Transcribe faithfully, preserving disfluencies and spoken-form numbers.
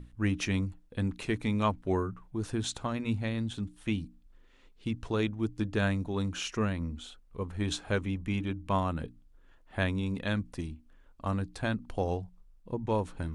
Reaching and kicking upward with his tiny hands and feet, he played with the dangling strings of his heavy beaded bonnet, hanging empty on a tent pole above him.